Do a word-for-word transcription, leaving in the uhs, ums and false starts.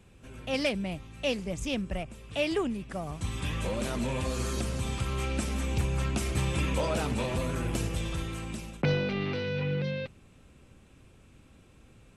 El M, el de siempre, el único. Por amor, por amor.